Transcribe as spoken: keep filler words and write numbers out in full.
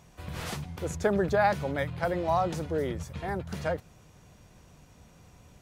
This timber jack will make cutting logs a breeze and protect